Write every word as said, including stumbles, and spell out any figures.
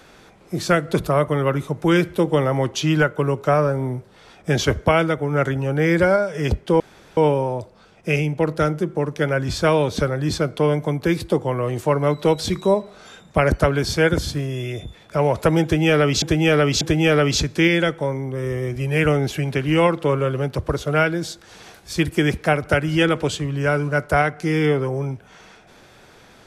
Exacto, estaba con el barbijo puesto, con la mochila colocada en, en su espalda, con una riñonera. Esto es importante porque analizado, se analiza todo en contexto con los informes autópsicos para establecer si, digamos, también tenía la, tenía la, tenía la billetera con eh, dinero en su interior, todos los elementos personales, es decir, que descartaría la posibilidad de un ataque o de un